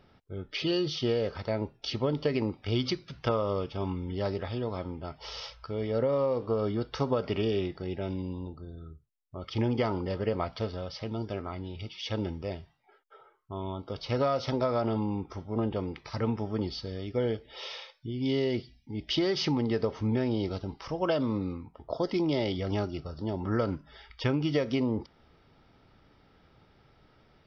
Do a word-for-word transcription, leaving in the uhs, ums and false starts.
그 피엔씨의 가장 기본적인 베이직부터 좀 이야기를 하려고 합니다. 그 여러 그 유튜버들이 그 이런 그 어 기능장 레벨에 맞춰서 설명들을 많이 해주셨는데, 어 또 제가 생각하는 부분은 좀 다른 부분이 있어요. 이걸 이게 피엘씨 문제도 분명히 이것은 프로그램 코딩의 영역이거든요. 물론 정기적인